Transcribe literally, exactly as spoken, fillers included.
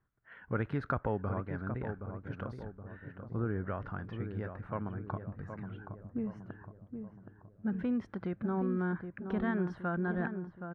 Och det kan ju skapa obehag även det, obehag förstås. Och då är det ju bra att ha en trygghet i form av en kompis kanske. Just det. Men finns det typ någon gräns för när det